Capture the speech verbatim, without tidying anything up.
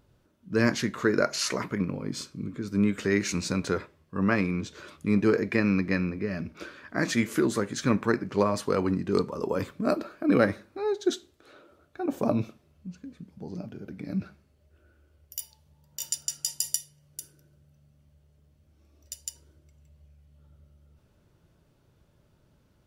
they actually create that slapping noise because the nucleation center remains. You can do it again and again and again. Actually, it feels like it's going to break the glassware when you do it, by the way. But anyway, it's just kind of fun. Let's get some bubbles out, do it again.